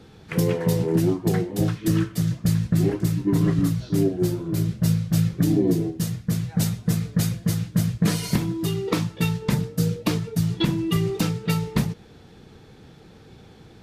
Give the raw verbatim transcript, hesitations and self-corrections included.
Uh, work on homestead, work into the redhead silver. Cool.